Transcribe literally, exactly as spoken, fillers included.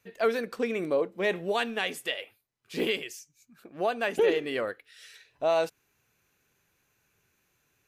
I was in cleaning mode. We had one nice day. Jeez. One nice day in New York. Uh,